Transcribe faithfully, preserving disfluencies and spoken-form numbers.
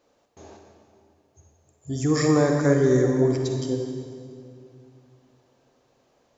южная корея мультики